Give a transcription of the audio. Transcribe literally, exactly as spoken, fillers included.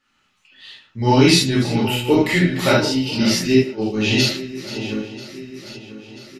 Maurice ne compte aucune pratique listée au registre des trilogies.